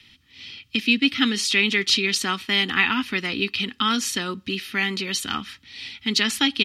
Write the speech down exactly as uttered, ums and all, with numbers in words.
If you become a stranger to yourself, then I offer that you can also befriend yourself. And just like